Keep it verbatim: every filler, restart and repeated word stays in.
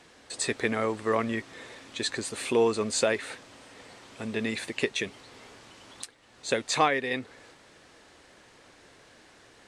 tipping over on you just because the floor's unsafe underneath the kitchen. So tie it in,